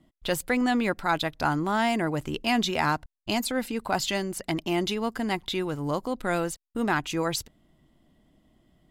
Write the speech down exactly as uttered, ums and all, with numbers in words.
Just bring them your project online or with the Angie app, answer a few questions, and Angie will connect you with local pros who match your space.